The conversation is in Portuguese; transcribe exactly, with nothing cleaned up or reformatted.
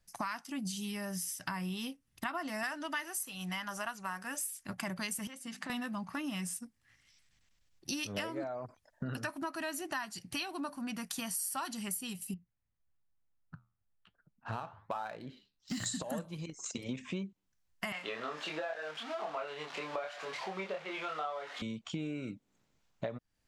quatro dias aí trabalhando, mas assim, né, nas horas vagas, eu quero conhecer Recife, que eu ainda não conheço. E eu, Legal. eu tô com uma curiosidade. Tem alguma comida que é só de Recife? Rapaz, só de Recife, É. eu não te garanto, não, mas a gente tem bastante comida regional aqui que